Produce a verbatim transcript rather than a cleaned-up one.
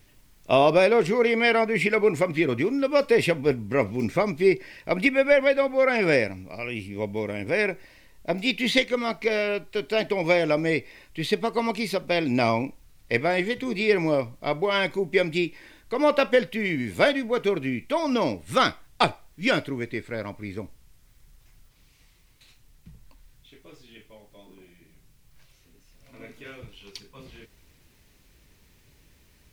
Ah ben là, j'aurais aimé rendu chez la bonne femme Tirodion, là-bas, t'es une brave bonne femme, puis elle me dit, bébé, va donc boire un verre. Allez, je vais boire un verre. Elle me dit, tu sais comment que tu teins ton verre, là, mais tu sais pas comment il s'appelle? Non. Eh ben, je vais tout dire, moi. Elle boit un coup, puis elle me dit, comment t'appelles-tu? Vin du bois tordu. Ton nom, Vin. Ah, viens trouver tes frères en prison. Je sais pas si j'ai pas entendu. À la cave, je sais pas si j'ai...